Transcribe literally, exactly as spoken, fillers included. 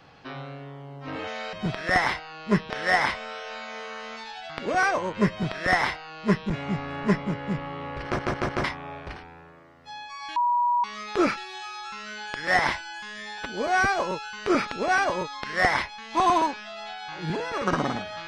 Whoa! Whoa! Whoa! Oh!